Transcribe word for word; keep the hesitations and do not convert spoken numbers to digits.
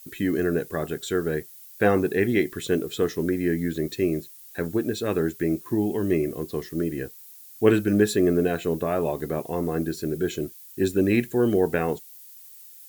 Pew Internet Project survey found that eighty-eight percent of social media using teens have witnessed others being cruel or mean on social media. What has been missing in the national dialogue about online disinhibition is the need for a more balanced